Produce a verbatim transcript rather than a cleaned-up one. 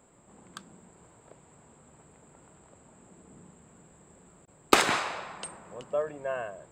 one thirty-nine.